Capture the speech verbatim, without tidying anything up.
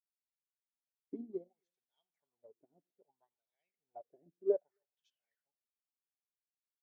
Pinyin is de naam van de notatie om mandarijn in Latijnse letters op te schrijven.